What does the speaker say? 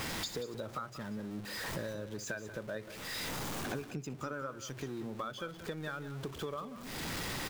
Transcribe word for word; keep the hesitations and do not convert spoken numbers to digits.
ودافعتي عن الرسالة تبعك. هل كنتي مقررة بشكل مباشر تكملي على الدكتوراه؟